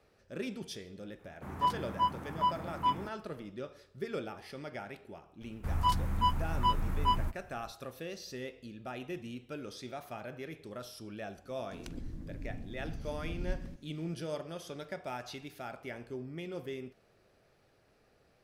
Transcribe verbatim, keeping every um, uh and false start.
riducendo le perdite. Ve l'ho detto, ve ne ho parlato in un altro video, ve lo lascio magari qua linkato. Il danno diventa catastrofe se il buy the dip lo si va a fare addirittura sulle altcoin, perché le altcoin in un giorno sono capaci di farti anche un meno venti